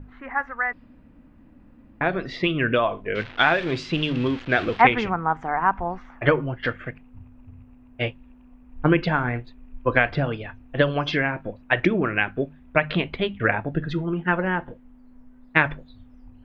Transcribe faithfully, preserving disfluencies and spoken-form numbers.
She has a red... I haven't seen your dog, dude. I haven't even seen you move from that location. Everyone loves our apples. I don't want your freaking... Hey, how many times will I tell you? I don't want your apples. I do want an apple, but I can't take your apple because you won't let me have an apple. Apples.